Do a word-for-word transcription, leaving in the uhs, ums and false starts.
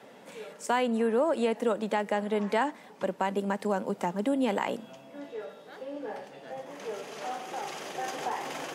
Selain euro, ia turut didagang rendah berbanding mata wang utama dunia lain.